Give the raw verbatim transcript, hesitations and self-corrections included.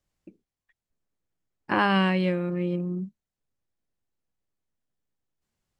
Ay, obvio.